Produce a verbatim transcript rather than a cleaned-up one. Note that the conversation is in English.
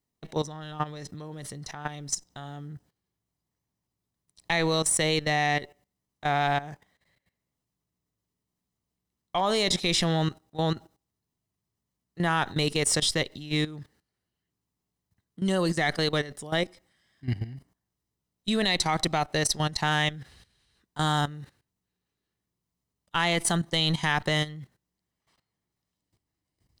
examples on and on with moments and times. Um, I will say that uh, all the education will will not make it such that you know exactly what it's like. Mm-hmm. You and I talked about this one time. Um, I had something happen